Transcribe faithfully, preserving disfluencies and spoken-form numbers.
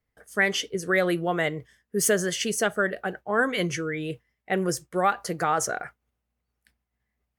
French-Israeli woman who says that she suffered an arm injury and was brought to Gaza.